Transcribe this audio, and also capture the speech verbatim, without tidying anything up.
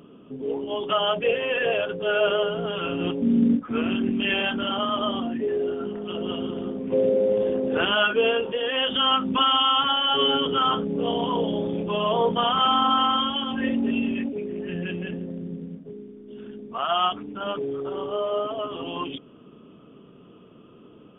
Uluğa verdi gün men ayım. Evveldi yazmadan son olmaydı. Maksat